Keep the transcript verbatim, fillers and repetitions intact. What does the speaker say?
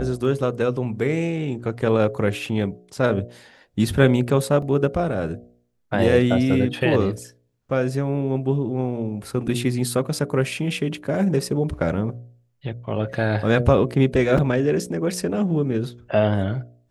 mas os dois lados dela estão bem com aquela crostinha, sabe? Isso pra mim que é o sabor da parada. E Aí faz toda a aí, pô, diferença. fazer um, hambúrguer- um sanduíchezinho só com essa crostinha cheia de carne deve ser bom pra caramba. Já coloca. A minha pa- O que me pegava mais era esse negócio de ser na rua mesmo. Aham.